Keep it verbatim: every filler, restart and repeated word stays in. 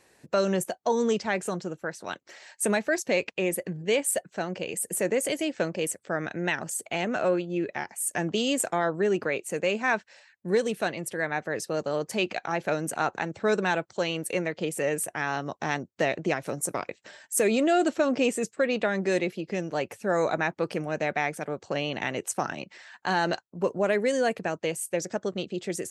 bonus that only tags onto the first one. So my first pick is this phone case. So this is a phone case from Mouse, M O U S, and these are really great. So they have really fun Instagram adverts where they'll take iPhones up and throw them out of planes in their cases, um, and the, the iPhones survive. So you know the phone case is pretty darn good if you can like throw a MacBook in one of their bags out of a plane and it's fine. Um, but what I really like about this, there's a couple of neat features. It's